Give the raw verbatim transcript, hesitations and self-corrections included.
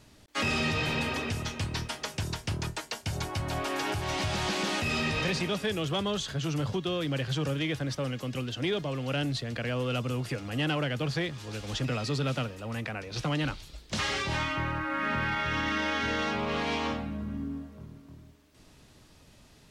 tres y doce nos vamos. Jesús Mejuto y María Jesús Rodríguez han estado en el control de sonido. Pablo Morán se ha encargado de la producción. Mañana, hora catorce, porque como siempre a las dos de la tarde, la una en Canarias. Hasta mañana.